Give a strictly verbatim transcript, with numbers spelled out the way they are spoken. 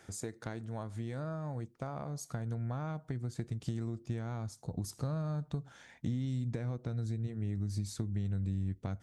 Você cai de um avião e tal, cai no mapa e você tem que lutear as co- os cantos e ir derrotando os inimigos e subindo de